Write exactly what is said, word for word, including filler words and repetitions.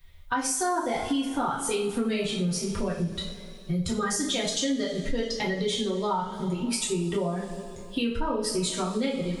I saw that he thought the information was important, and to my suggestion that we put an additional lock on the extreme door, he opposed a strong negative.